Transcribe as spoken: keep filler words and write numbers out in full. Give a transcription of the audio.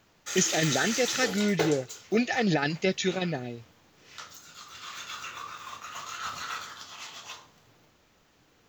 ist ein Land der Tragödie und ein Land der Tyrannei.